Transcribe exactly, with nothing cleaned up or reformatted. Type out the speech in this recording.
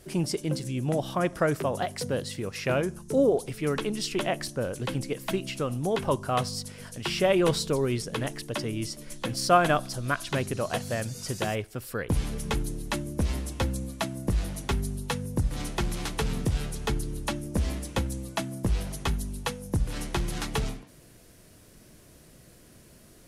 looking to interview more high-profile experts for your show, or if you're an industry expert looking to get featured on more podcasts and share your stories and expertise, then sign up to matchmaker dot f m today for free.